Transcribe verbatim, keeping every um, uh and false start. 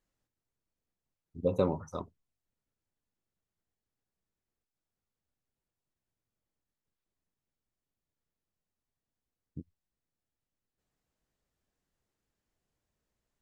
Exactement, ça.